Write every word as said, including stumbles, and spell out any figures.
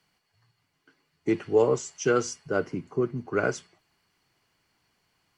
It was just that he couldn't grasp